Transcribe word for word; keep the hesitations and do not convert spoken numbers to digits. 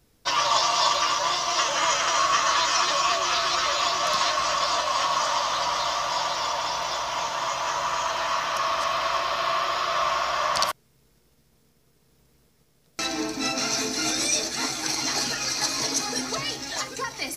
Wait! I've got this!